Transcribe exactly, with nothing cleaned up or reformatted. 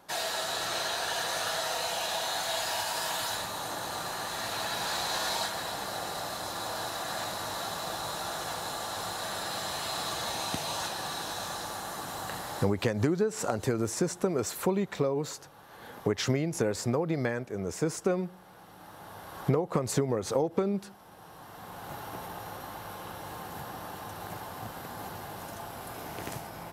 And we can do this until the system is fully closed, which means there's no demand in the system, no consumer is opened,